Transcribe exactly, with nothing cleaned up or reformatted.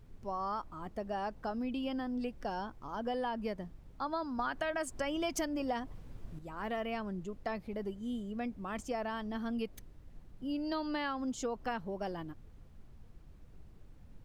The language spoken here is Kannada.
ಪಾ ಆತಗ ಕಮಿಡಿಯನ್ ಅನ್ಲಿಕ್ಕ ಆಗಲ್ಲಾಗ್ಯದ. ಅವ ಮಾತಾಡ ಸ್ಟೈಲೇ ಚಂದಿಲ್ಲ. ಯಾರೇ ಅವನ್ ಜುಟ್ಟಾಗಿ ಹಿಡಿದು ಈ ಈವೆಂಟ್ ಮಾಡ್ಸ್ಯಾರ ಅನ್ನೋ ಹಂಗಿತ್ತು. ಇನ್ನೊಮ್ಮೆ ಅವನ್ ಶೋಕ ಹೋಗಲ್ಲ ನಾ.